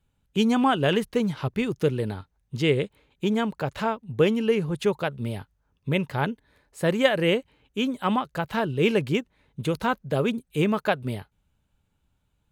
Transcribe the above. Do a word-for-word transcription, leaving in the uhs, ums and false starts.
ᱤᱧ ᱟᱢᱟᱜ ᱞᱟᱹᱞᱤᱥ ᱛᱮᱧ ᱦᱟᱹᱯᱤ ᱩᱛᱟᱹᱨ ᱞᱮᱱᱟ ᱡᱮ ᱤᱧ ᱟᱢ ᱠᱟᱛᱷᱟ ᱵᱟᱹᱧ ᱞᱟᱹᱭ ᱦᱚᱪᱚ ᱠᱟᱫ ᱢᱮᱭᱟ, ᱢᱮᱱᱠᱷᱟᱱ ᱥᱟᱹᱨᱤᱭᱟᱜ ᱨᱮ ᱤᱧ ᱟᱢᱟᱜ ᱠᱟᱛᱷᱟ ᱞᱟᱹᱭ ᱞᱟᱹᱜᱤᱫ ᱡᱚᱛᱷᱟᱛ ᱫᱟᱣᱤᱧ ᱮᱢ ᱟᱠᱟᱫ ᱢᱮᱭᱟ ᱾